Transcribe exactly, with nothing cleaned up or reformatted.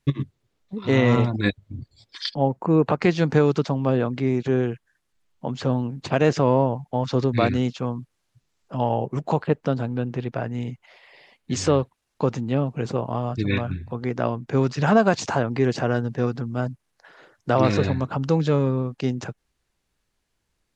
음. 예, 아, 네. 어, 그 박해준 배우도 정말 연기를 엄청 잘해서, 어, 저도 네. 많이 좀, 어, 울컥했던 장면들이 많이 네. 있었거든요. 그래서, 아, 네. 정말 거기 나온 배우들이 하나같이 다 연기를 잘하는 배우들만 나와서 네. 정말 감동적인